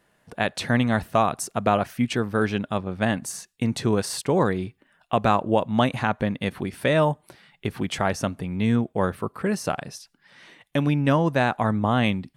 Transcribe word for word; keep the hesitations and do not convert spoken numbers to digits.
at turning our thoughts about a future version of events into a story about what might happen if we fail, if we try something new, or if we're criticized. And we know that our mind